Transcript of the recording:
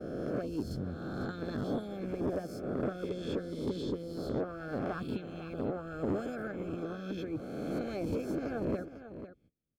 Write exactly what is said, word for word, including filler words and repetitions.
place um, at home. Maybe that's garbage or dishes or vacuuming or whatever it may be, laundry. So I take that out there.